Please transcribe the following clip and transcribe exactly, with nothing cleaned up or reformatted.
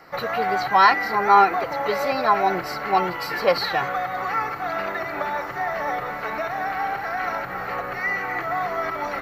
Took you this way because I know it gets busy and I wanted, wanted to test you.